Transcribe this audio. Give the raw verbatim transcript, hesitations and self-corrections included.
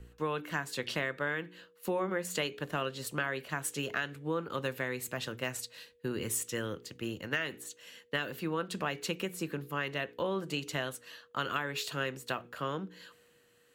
broadcaster Claire Byrne, former state pathologist Mary Cassidy, and one other very special guest who is still to be announced. Now, if you want to buy tickets, you can find out all the details on irish times dot com.